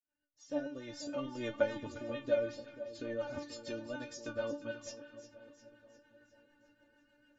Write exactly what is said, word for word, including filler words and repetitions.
Sadly, it's only available for Windows, so you'll have to do Linux development.